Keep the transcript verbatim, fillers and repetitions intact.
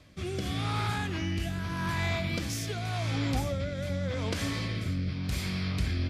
One life's a world.